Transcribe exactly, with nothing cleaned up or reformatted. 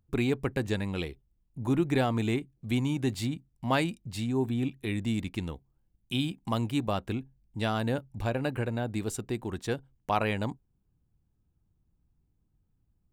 പ്രിയപ്പെട്ട ജനങ്ങളേ, ഗുരുഗ്രാമിലെ വിനീതജി മൈ ജിഒവിയിൽ എഴുതിയിരിക്കുന്നു, ഈ മൻ കീ ബാത്തിൽ ഞാന് ഭരണഘടനാ ദിവസത്തെക്കുറിച്ച് പറയണം.